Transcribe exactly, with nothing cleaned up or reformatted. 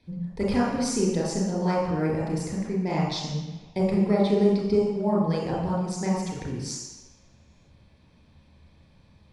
The Count received us in the library of his country mansion and congratulated Dick warmly upon his masterpiece.